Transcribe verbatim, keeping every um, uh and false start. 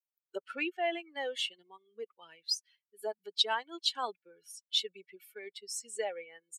The prevailing notion among midwives is that vaginal childbirths should be preferred to cesareans